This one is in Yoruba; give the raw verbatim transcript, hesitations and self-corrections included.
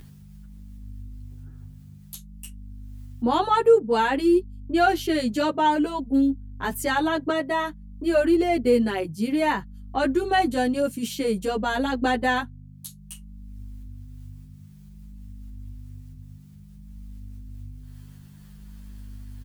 Muhammadu Buhari ni ó ṣe ìjọba ológun àti alágbádá ní orílẹ̀-èdè Nàìjíríà. Ọdún mẹ́jọ ni ó fi ṣe ìjọba alágbádá.